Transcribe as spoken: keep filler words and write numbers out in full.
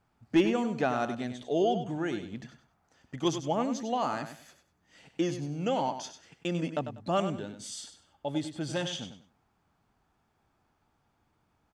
Be on guard against all greed, because one's life is not in the abundance of his possession.